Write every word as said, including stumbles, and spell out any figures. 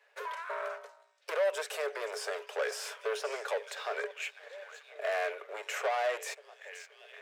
It all just can't be in the same place. There's something called tonnage, and we try to